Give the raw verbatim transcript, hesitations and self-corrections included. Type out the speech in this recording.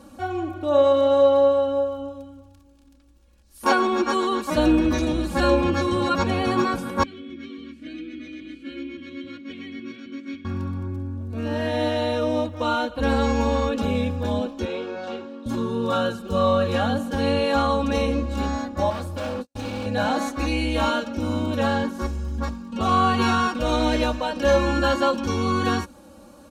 Santo, santo, santo apenas. É o patrão onipotente, suas glórias realmente mostram-se nas criaturas. Glória, glória ao patrão das alturas.